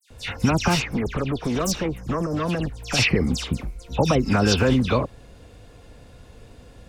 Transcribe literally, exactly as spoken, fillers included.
na taśmie produkującej nomen omen tasiemki. Obaj należeli do